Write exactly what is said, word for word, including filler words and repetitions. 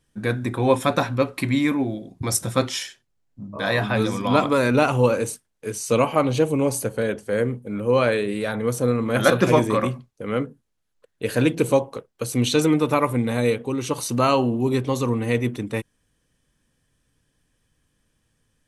بجد هو فتح باب كبير وما استفادش آه، بأي حاجة من بز... اللي هو لا عمله. ما... لا هو الس- الصراحة أنا شايف إن هو استفاد، فاهم اللي هو يعني مثلا لما خلاك يحصل حاجة زي تفكر. دي تمام، يخليك تفكر، بس مش لازم أنت تعرف النهاية، كل شخص بقى ووجهة نظره النهاية دي بتنتهي.